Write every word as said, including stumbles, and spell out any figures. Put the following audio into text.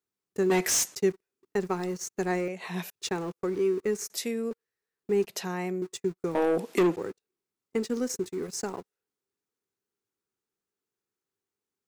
the next tip, advice that I have channeled for you is to make time to go inward and to listen to yourself.